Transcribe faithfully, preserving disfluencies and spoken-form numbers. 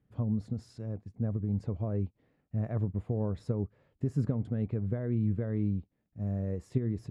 homelessness. Uh, it's never been so high uh, ever before. So this is going to make a very, very uh, serious